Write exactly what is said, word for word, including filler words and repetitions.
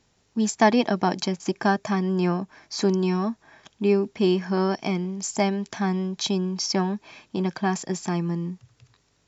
we studied about Jessica Tan Soon Neo, Liu Peihe and Sam Tan Chin Siong in the class assignment